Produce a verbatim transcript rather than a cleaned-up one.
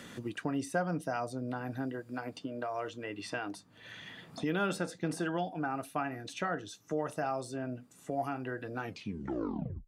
will be twenty-seven thousand nine hundred nineteen dollars and eighty cents. So you notice that's a considerable amount of finance charges, four thousand four hundred nineteen dollars.